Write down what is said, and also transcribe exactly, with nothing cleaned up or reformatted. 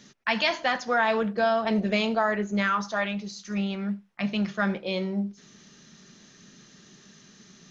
I guess that's where I would go. And the Vanguard is now starting to stream, I think, from in